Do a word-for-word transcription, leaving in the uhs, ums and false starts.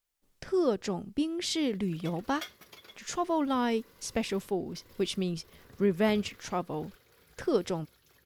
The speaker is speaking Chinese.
特种兵式旅游吧 to travel like special force, which means revenge travel. 特种